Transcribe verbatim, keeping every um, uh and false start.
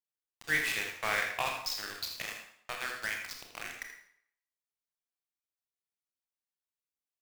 Preach it by officers and other ranks alike.